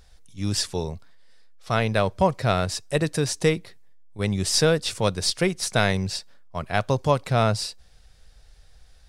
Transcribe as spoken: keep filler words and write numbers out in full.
useful. Find our podcast, Editor's Take, when you search for The Straits Times on Apple Podcasts,